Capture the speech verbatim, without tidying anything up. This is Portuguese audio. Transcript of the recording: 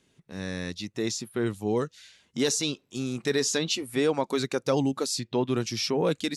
é, de ter esse fervor. E assim, interessante ver uma coisa que até o Lucas citou durante o show, é que eles